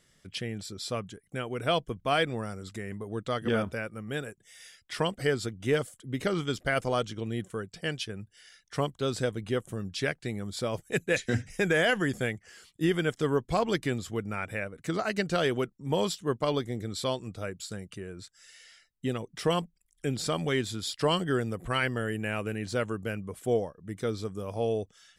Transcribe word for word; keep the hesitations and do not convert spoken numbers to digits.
to change the subject. Now, it would help if Biden were on his game, but we're talking yeah. about that in a minute. Trump has a gift, because of his pathological need for attention, Trump does have a gift for injecting himself into, sure. into everything, even if the Republicans would not have it. Because I can tell you what most Republican consultant types think is, you know, Trump in some ways is stronger in the primary now than he's ever been before because of the whole